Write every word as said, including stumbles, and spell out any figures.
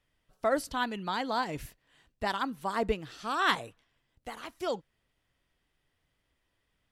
First time in my life that I'm vibing high, that I feel